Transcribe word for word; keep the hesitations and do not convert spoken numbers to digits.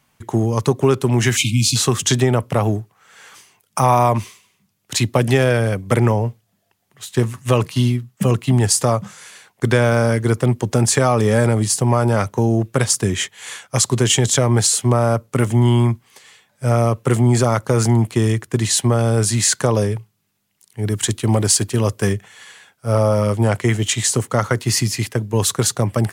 a to kvůli tomu, že všichni se soustředí na Prahu a případně Brno, prostě velký, velký města, kde, kde ten potenciál je, navíc to má nějakou prestiž. A skutečně třeba my jsme první, první zákazníky, který jsme získali někdy před těma deseti lety v nějakých větších stovkách a tisících, tak bylo skrz kampaň,